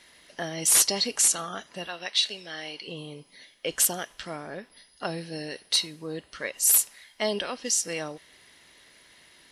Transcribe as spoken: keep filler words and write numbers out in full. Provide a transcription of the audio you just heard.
a static site that I've actually made in Excite Pro over to WordPress. And obviously I'll